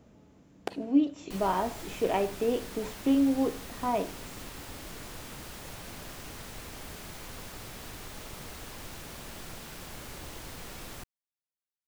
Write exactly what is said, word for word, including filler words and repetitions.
Which bus should I take to Springwood Heights?